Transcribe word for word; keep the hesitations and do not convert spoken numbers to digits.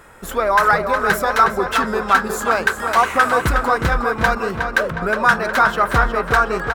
Swear, alright, give me some language, me, man, swear. I'll come to call me money. Me man, the cash, I find me done it.